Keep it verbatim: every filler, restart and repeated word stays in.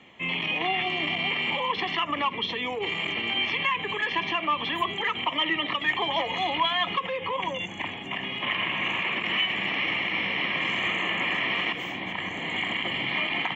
Oo, sasama na ako sa'yo. Sinabi ko na sasama ako sa'yo. Huwag mo lang pangalin ang kamay ko. Oo, oo, ang kamay ko.